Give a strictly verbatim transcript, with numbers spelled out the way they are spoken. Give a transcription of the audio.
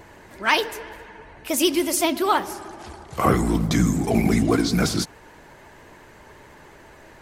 Right? Because he'd do the same to us. I will do only what is necessary.